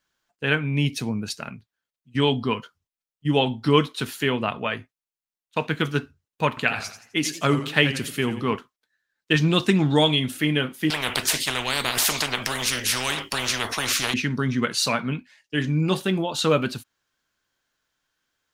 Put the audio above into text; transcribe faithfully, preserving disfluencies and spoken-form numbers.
They don't need to understand. You're good. You are good to feel that way. Topic of the podcast. It's okay to feel good. There's nothing wrong in feeling, feeling a particular way about something that brings you joy, brings you appreciation, brings you excitement. There's nothing whatsoever to